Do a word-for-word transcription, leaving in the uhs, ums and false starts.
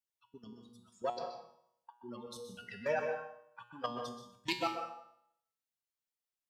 hakuna moto tunafuata, hakuna moto tunakemea, hakuna moto tunapiga.